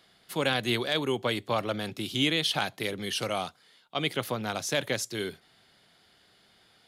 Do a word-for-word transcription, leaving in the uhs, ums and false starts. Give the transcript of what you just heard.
Inforádió európai parlamenti hír- és háttérműsora. A mikrofonnál a szerkesztő